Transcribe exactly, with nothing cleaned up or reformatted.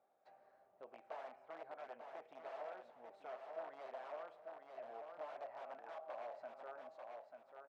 He'll be fined three hundred fifty dollars. We'll search forty-eight hours, and we'll try to have an alcohol sensor installed.